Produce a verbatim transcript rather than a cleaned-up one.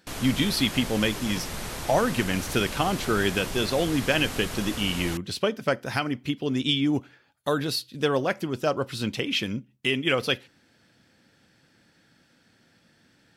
you do see people make these arguments to the contrary that there's only benefit to the E U, despite the fact that how many people in the E U are just, they're elected without representation. And, you know, it's like,